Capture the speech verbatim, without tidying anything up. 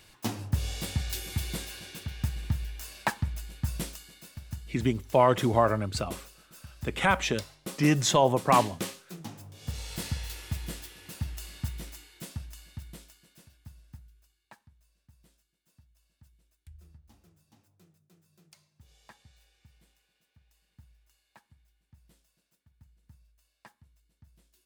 He's being far too hard on himself. The CAPTCHA did solve a problem.